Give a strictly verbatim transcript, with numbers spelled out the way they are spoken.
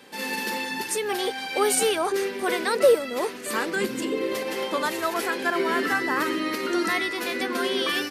チムに美味しいよ。これなんて言うの？サンドイッチ。隣のおばさんからもらったんだ。隣で寝てもいい？